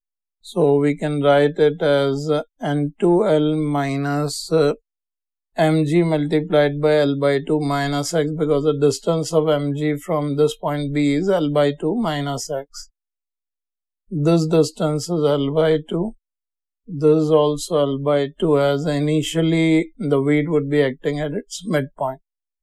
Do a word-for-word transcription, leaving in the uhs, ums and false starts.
So we can write it as N two L minus uh, mg multiplied by L by two minus x, because the distance of mg from this point B is L by two minus x. This distance is L by two. This is also L by two, as initially the weight would be acting at its midpoint.